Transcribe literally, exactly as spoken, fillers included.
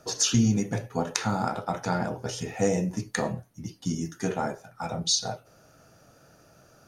Tri neu bedwar car ar gael, felly hen ddigon iddi gyd gyrraedd ar amser.